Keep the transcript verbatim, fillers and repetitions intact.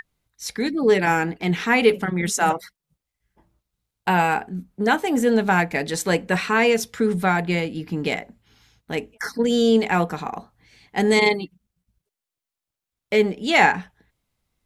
screw the lid on, and hide it from yourself. Uh, nothing's in the vodka, just like the highest proof vodka you can get, like clean alcohol. And then, and yeah,